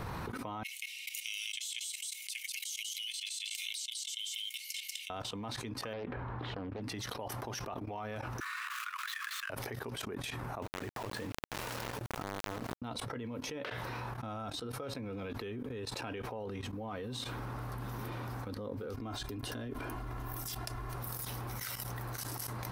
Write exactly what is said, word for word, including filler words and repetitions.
Fine. Uh, some masking tape, some vintage cloth pushback wire, uh, pickups which I've already put in. Uh, and that's pretty much it. Uh, so the first thing I'm going to do is tidy up all these wires with a little bit of masking tape.